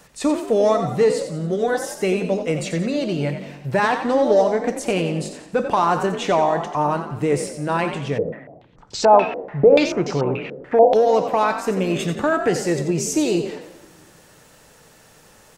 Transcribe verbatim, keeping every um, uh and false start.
to form this more stable intermediate that no longer contains the positive charge on this nitrogen. So basically, for all approximation purposes, we see